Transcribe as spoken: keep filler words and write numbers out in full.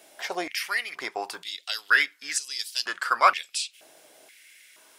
actually training people to be irate, easily offended curmudgeons.